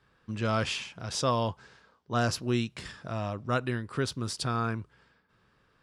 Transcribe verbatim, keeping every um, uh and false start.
Josh, I saw last week, uh, right during Christmas time,